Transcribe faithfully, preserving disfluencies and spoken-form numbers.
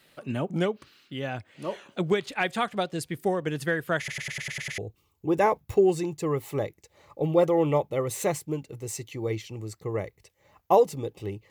Nope. Nope. Yeah. Nope. Which I've talked about this before, but it's very fresh. Without pausing to reflect on whether or not their assessment of the situation was correct. Ultimately,